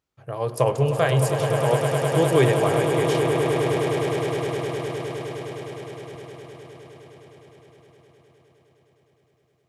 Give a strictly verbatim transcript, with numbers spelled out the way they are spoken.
然后早中饭一起吃，多做一点晚上也可以吃。